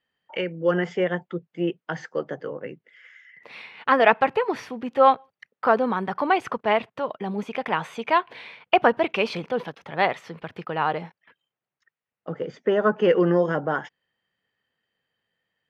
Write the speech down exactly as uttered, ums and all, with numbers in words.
E buonasera a tutti ascoltatori. Allora, partiamo subito con la domanda: come hai scoperto la musica classica e poi perché hai scelto il flauto traverso in particolare? Okay, spero che un ora bas